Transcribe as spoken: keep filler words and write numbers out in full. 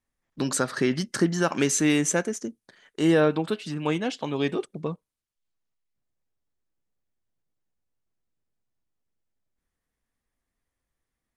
Donc ça ferait vite très bizarre, mais c'est c'est à tester. Et euh, donc toi, tu disais Moyen-Âge, t'en aurais d'autres ou pas?